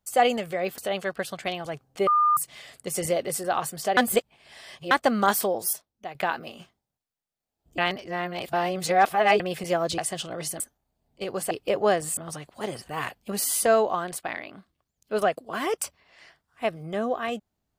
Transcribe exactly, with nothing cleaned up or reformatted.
studying the very first studying for personal training, I was like, this, this is it. This is an awesome study. Not the muscles that got me. Physiology, essential nervous system. It was, it was, I was like, what is that? It was so awe-inspiring. It was like, what? I have no idea.